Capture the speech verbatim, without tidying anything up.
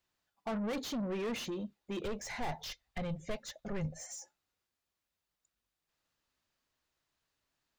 On reaching Ryushi, the eggs hatch and infect Rince.